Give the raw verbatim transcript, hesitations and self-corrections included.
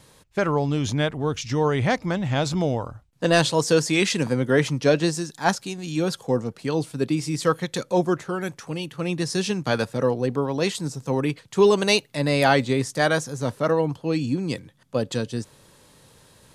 Federal News Network's Jory Heckman has more. The National Association of Immigration Judges is asking the U S Court of Appeals for the D C Circuit to overturn a twenty twenty decision by the Federal Labor Relations Authority to eliminate N A I J status as a federal employee union. But judges